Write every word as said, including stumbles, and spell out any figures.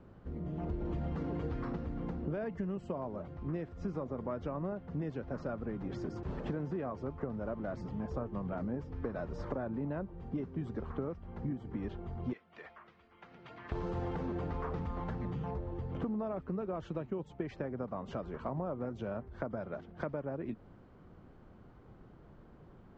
Və günün sualı: neftsiz Azərbaycanı necə təsəvvür edirsiniz? Fikrinizi yazıb göndərə bilərsiniz. Mesaj nömrəmiz belədir: sıfır əlli ilə yeddi yüz qırx dörd yüz bir yeddi. Bütün bunlar haqqında qarşıdakı otuz beş dəqiqədə danışacağıq. Amma əvvəlcə xəbərlər. Xəbərləri